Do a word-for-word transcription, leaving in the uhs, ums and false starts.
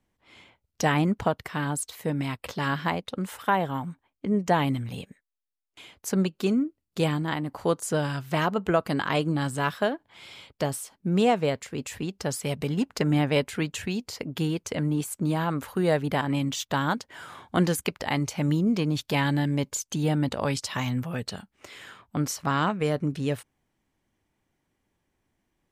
Dein Podcast für mehr Klarheit und Freiraum in deinem Leben. Zum Beginn gerne eine kurze Werbeblock in eigener Sache. Das Mehrwert-Retreat, das sehr beliebte Mehrwert-Retreat, geht im nächsten Jahr im Frühjahr wieder an den Start und es gibt einen Termin, den ich gerne mit dir, mit euch teilen wollte. Und zwar werden wir